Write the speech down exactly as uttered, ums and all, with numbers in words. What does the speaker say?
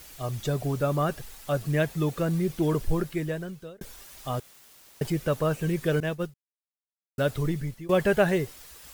आमच्या गोदामात अज्ञात लोकांनी तोडफोड केल्यानंतर आगीची तपासणी करण्याबद्दल मला थोडी भीती वाटत आहे.